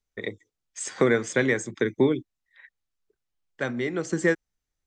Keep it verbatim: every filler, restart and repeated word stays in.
Eh, sobre Australia, súper cool. También no sé si has